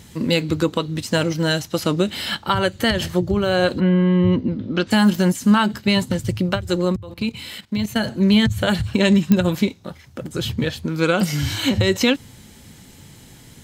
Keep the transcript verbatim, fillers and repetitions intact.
jakby go podbić na różne sposoby, ale też w ogóle wracając, że ten smak mięsny jest taki bardzo głęboki, mięsa, mięsarianinowi, o, bardzo śmieszny wyraz, ciężko